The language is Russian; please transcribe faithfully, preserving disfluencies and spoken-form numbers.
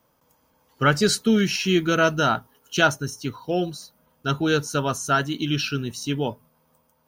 Протестующие города, в частности Хомс, находятся в осаде и лишены всего.